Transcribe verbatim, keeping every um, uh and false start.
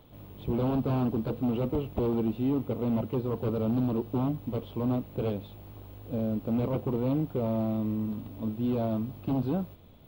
Si voleu entrar en contacte amb nosaltres, us podeu dirigir al carrer Marquès del Quadrat número u, Barcelona tres. Eh, també recordem que el dia quinze